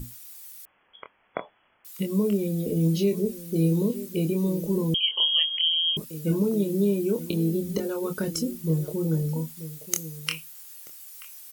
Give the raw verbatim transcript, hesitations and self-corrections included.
Emmunyeenye enjeru emu eri mu nkulungo. Emmunyeenye eyo eri ddala wakati mu nkulungo.